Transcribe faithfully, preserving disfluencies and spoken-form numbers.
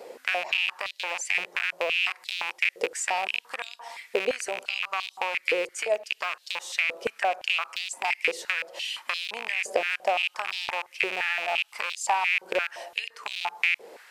Tehát ebből a szempontból megkényítettük számukra. Bízunk abban, hogy céltudatosan, kitartóak lesznek, és hogy mindazt, amit a tanárok kínálnak számukra öt hónapon